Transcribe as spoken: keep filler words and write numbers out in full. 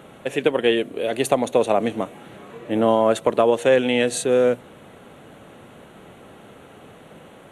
Decirte porque aquí estamos todos a la misma. Y no es portavoz él, ni es... Eh...